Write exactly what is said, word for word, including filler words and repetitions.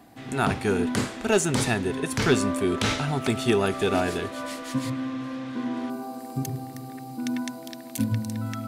Not good, but as intended, it's prison food. I don't think he liked it either.